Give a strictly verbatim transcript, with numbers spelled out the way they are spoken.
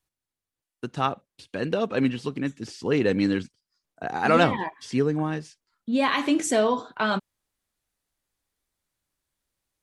the top spend up? I mean, just looking at this slate, I mean, there's, I don't yeah. know, ceiling wise. Yeah, I think so. Um,